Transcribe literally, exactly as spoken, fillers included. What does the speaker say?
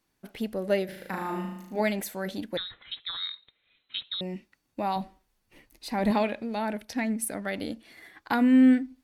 people leave um, warnings for heat wave. Well, shout out a lot of times already. Um,